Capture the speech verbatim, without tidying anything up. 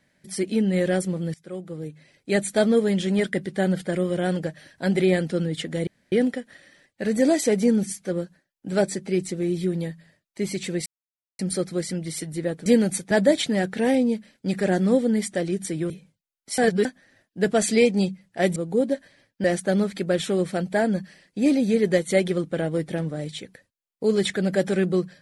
Инны Эразмовны Строговой и отставного инженер-капитана второго ранга Андрея Антоновича Горенко родилась одиннадцатого — двадцать третьего июня тысяча восемьсот восемьдесят девятого года на дачной окраине некоронованной столицы Юрии. До последней одиннадцатого года на остановке Большого фонтана еле-еле дотягивал паровой трамвайчик. Улочка, на которой был